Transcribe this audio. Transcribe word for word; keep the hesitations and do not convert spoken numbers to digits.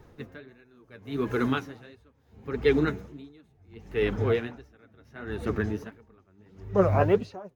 está el verano educativo, pero más allá de eso, porque algunos niños este, obviamente se retrasaron en su aprendizaje por la pandemia. Bueno, ANEP ya